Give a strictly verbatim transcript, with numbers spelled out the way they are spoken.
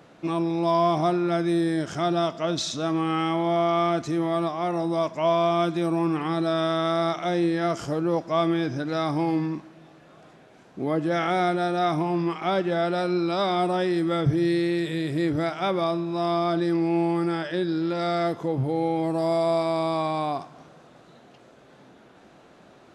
إن الله الذي خلق السماوات والأرض قادر على أن يخلق مثلهم وجعل لهم أجلا لا ريب فيه فأبى الظالمون إلا كفورا.